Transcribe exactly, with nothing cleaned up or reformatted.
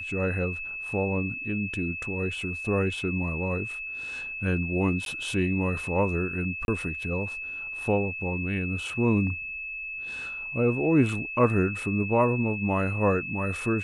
which I have fallen into twice or thrice in my life, and once seeing my father in perfect health fall upon me in a swoon. I have always uttered from the bottom of my heart my first